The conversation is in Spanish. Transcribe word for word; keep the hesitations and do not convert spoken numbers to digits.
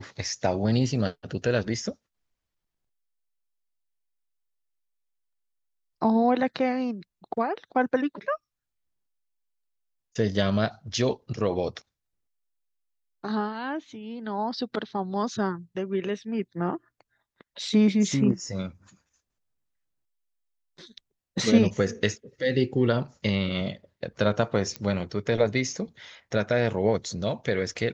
Está buenísima. ¿Tú te la has visto? Hola Kevin, ¿cuál? ¿Cuál película? Se llama Yo Robot. Ah, sí, no, súper famosa, de Will Smith, ¿no? Sí, sí, Sí, sí, sí. Bueno, sí. pues esta película eh, trata, pues, bueno, tú te la has visto, trata de robots, ¿no? Pero es que